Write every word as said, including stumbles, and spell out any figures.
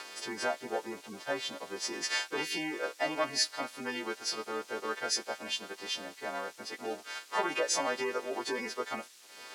to exactly what the implementation of this is. But if you, uh, anyone who's kind of familiar with the sort of the, the, the recursive definition of addition in piano arithmetic will probably get some idea that what we're doing is we're kind of